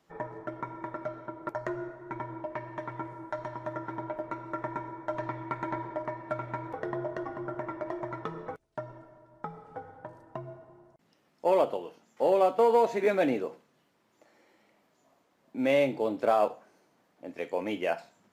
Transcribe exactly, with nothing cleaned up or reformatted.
Hola a todos, hola a todos y bienvenidos. Me he encontrado, entre comillas,